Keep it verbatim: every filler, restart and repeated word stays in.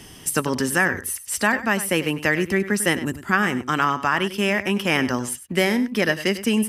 Desserts. Start by saving thirty-three percent with Prime on all body care and candles. Then get a fifteen